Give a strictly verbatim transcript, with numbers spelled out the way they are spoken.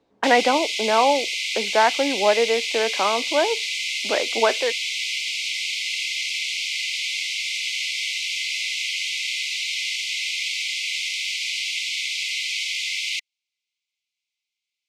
And I don't know exactly what it is to accomplish, like what they're...